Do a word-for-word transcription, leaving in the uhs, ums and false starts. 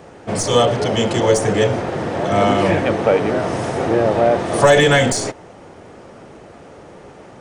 I'm so happy to be in Key West again. Um, Friday night.